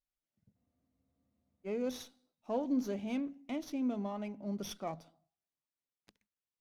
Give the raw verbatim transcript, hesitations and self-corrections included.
Ferjuts holden se him en syn bemanning ûnder skot.